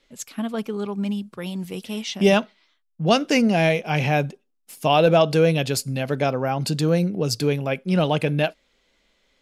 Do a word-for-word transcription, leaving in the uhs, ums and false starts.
It's kind of like a little mini brain vacation. Yeah. One thing I, I had thought about doing, I just never got around to doing, was doing like, you know, like a net